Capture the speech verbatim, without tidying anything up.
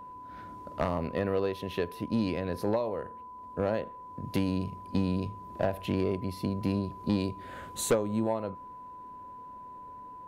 um, in relationship to E, and it's lower, right? D, E, F, G, A, B, C, D, E. So you want to